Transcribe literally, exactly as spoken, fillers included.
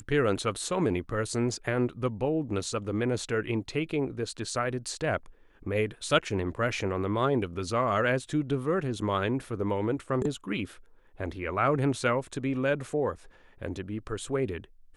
appearance of so many persons and the boldness of the minister in taking this decided step made such an impression on the mind of the Tsar as to divert his mind for the moment from his grief, and he allowed himself to be led forth and to be persuaded